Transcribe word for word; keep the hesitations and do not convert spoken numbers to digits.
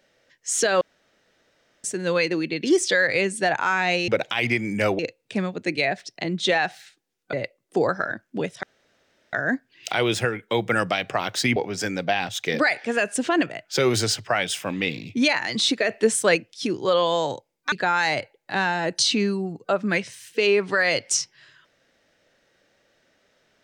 So in the way that we did Easter is that I but I didn't know came up with the gift and Jeff did it for her with her. I was her opener by proxy, what was in the basket. Right, because that's the fun of it. So it was a surprise for me. Yeah, and she got this like cute little, I got uh, two of my favorite